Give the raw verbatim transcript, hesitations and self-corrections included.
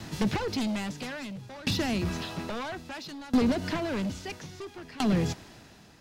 The Protein Mascara in four shades, or Fresh and Lovely lip color in six super colors.